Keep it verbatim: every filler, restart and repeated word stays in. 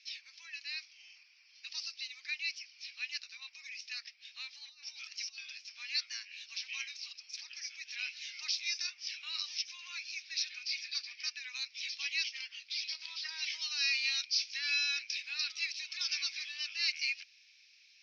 Вы поняли, да? На посадке не выгоняйте. А нет, а то вам выгонюсь так. А полового не понравится, понятно? А уже болю соту. Спокойно, быстро. Пошли это. А Лужкова и, значит, вот видите, как вот Кадырова. Понятно? Кишка молодая, половая. Да. В девять утра там особенно, знаете,